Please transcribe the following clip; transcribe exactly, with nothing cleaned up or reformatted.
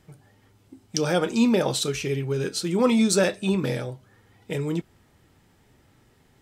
you'll have an email associated with it. So you want to use that email, and when you